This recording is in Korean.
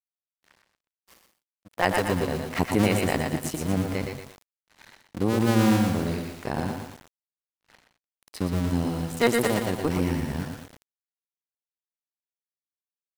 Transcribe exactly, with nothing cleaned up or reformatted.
따져보면 같은 애에서 나를 비치긴 한데 너는 뭐랄까 좀 더 쓸쓸하다고 해야 하나?